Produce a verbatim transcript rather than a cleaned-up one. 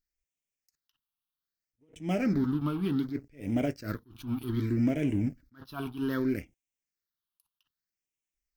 Got marambulu ma wiye nigi pe marachar ochung' ewi lum maralum machal gi lew le.